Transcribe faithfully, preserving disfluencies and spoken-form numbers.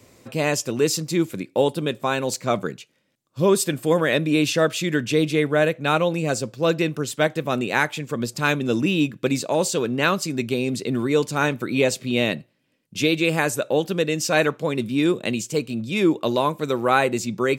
podcast to listen to for the ultimate finals coverage. Host and former N B A sharpshooter J J Redick not only has a plugged-in perspective on the action from his time in the league, but he's also announcing the games in real time for E S P N. J J has the ultimate insider point of view, and he's taking you along for the ride as he breaks